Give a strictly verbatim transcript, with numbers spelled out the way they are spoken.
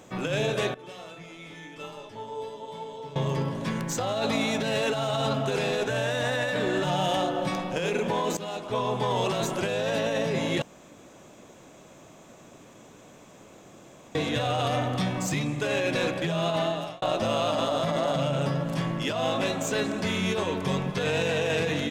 Le declari l'amor, salí delante de ella, hermosa como la estrella, sin tener piedad, ya me encendió con